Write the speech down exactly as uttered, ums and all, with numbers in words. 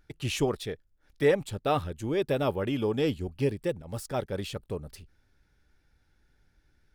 એ કિશોર છે, તેમ છતાં હજુ એ તેના વડીલોને યોગ્ય રીતે નમસ્કાર કરી શકતો નથી.